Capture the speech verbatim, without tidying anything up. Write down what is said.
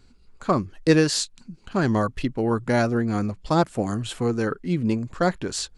Come, it is time our people were gathering on the platforms for their evening practice.